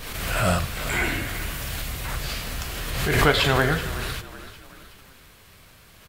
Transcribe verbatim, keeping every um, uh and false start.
Um, we had a question over here.